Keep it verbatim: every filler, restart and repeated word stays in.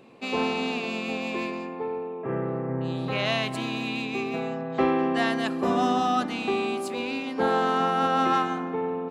Є дім, де не ходить